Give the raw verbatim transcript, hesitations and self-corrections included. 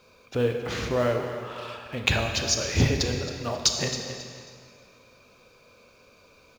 The crow encounters a hidden knot in